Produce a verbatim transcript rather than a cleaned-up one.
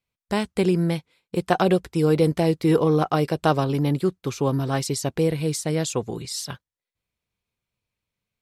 Päättelimme, että adoptioiden täytyy olla aika tavallinen juttu suomalaisissa perheissä ja suvuissa.